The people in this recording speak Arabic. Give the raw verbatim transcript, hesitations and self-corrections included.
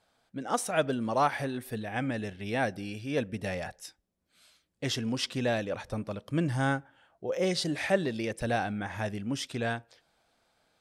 من أصعب المراحل في العمل الريادي هي البدايات. إيش المشكلة اللي راح تنطلق منها، وإيش الحل اللي يتلائم مع هذه المشكلة،